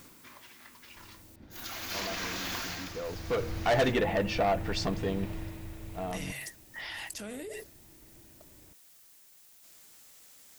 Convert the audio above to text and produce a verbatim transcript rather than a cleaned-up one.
But I had to get a headshot for something. Um,